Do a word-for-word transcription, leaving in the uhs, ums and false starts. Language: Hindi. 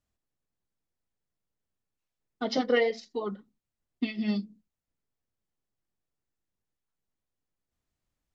अच्छा, ड्रेस कोड। हम्म हम्म।